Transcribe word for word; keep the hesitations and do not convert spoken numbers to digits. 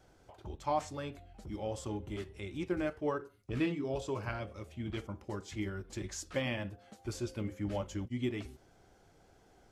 optical toss link. You also get an Ethernet port, and then you also have a few different ports here to expand the system if you want to. You get a